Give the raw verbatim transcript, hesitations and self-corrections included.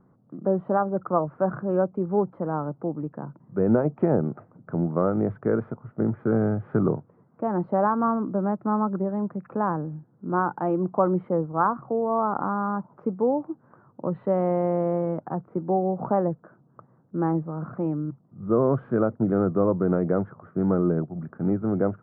בשלב זה כבר הופך להיות עיוות של הרפובליקה. בעיניי כן. כמובן יש כאלה שחושבים ש... שלא. כן, השאלה מה, באמת מה מגדירים ככלל. מה, האם כל מי שאזרח הוא הציבור, או שהציבור הוא חלק מהאזרחים? זו שאלת מיליון הדולר בעיניי, גם כשחושבים על רפובליקניזם וגם